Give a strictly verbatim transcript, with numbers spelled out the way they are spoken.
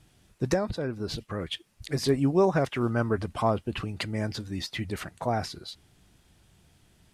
The downside of this approach is that you will have to remember to pause between commands of these two different classes.